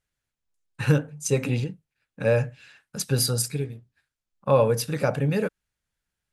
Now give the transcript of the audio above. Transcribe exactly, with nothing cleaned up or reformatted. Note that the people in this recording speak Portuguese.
Você acredita? É, as pessoas escreviam. Ó, vou te explicar. Primeiro